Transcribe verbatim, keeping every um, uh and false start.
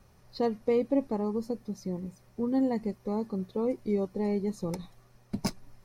Sharpay preparó dos actuaciones, una en la que actuaba con Troy y otra ella sola.